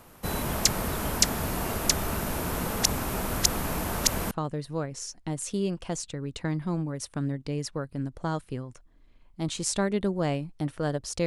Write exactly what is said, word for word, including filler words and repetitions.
Father's voice as he and Kester returned homewards from their day's work in the plow field, and she started away and fled upstairs